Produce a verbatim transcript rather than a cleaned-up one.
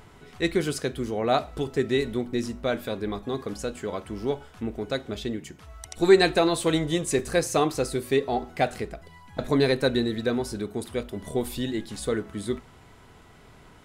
et que je serai toujours là pour t'aider. Donc n'hésite pas à le faire dès maintenant, comme ça tu auras toujours mon contact, ma chaîne YouTube. Trouver une alternance sur LinkedIn, c'est très simple, ça se fait en quatre étapes. La première étape, bien évidemment, c'est de construire ton profil et qu'il soit le plus optimal.